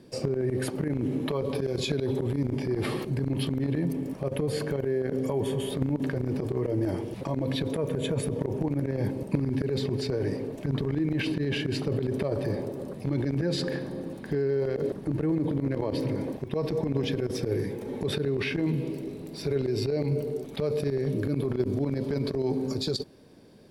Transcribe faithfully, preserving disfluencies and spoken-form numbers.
Să exprim toate acele cuvinte de mulțumire a toți care au susținut candidatura mea. Am acceptat această propunere în interesul țării, pentru liniște și stabilitate. Mă gândesc că împreună cu dumneavoastră, cu toată conducerea țării, o să reușim să realizăm toate gândurile bune pentru acest